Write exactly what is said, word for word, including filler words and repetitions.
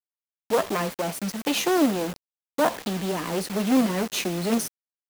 What life lessons have they shown you? What P B Is will you now choose instead?